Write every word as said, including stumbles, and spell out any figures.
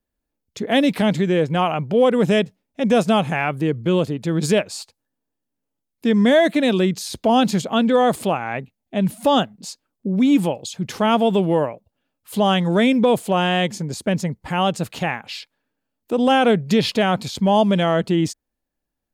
to any country that is not on board with it and does not have the ability to resist. The American elite sponsors under our flag and funds weevils who travel the world, flying rainbow flags and dispensing pallets of cash, the latter dished out to small minorities